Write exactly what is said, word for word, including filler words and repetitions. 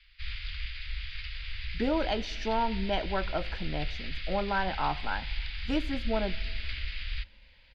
Build a strong network of connections, online and offline. This is one of